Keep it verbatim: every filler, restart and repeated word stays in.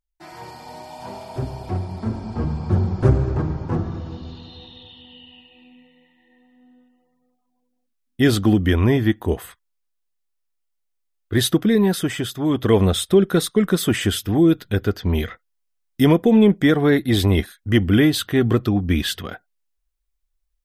Из глубины веков. Преступления существуют ровно столько, сколько существует этот мир. И мы помним первое из них – библейское братоубийство.